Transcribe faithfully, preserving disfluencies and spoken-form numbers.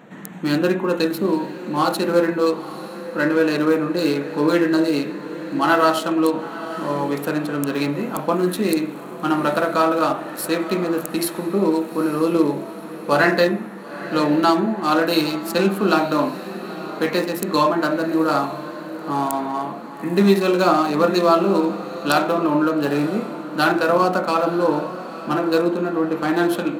మీ అందరికీ కూడా తెలుసు, మార్చి ఇరవై రెండు రెండు వేల ఇరవై నుండి కోవిడ్ అన్నది మన రాష్ట్రంలో విస్తరించడం జరిగింది. అప్పటి నుంచి మనం రకరకాలుగా సేఫ్టీ మీద తీసుకుంటూ కొన్ని రోజులు క్వారంటైన్లో ఉన్నాము. ఆల్రెడీ సెల్ఫ్ లాక్డౌన్ పెట్టేసేసి గవర్నమెంట్ అందరినీ కూడా ఇండివిజువల్గా ఎవరిది వాళ్ళు లాక్డౌన్లో ఉండడం జరిగింది. దాని తర్వాత కాలంలో మనకు జరుగుతున్నటువంటి ఫైనాన్షియల్